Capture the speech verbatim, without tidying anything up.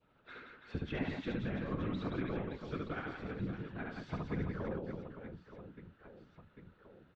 suggestion there from somebody else to the bathroom. That's something called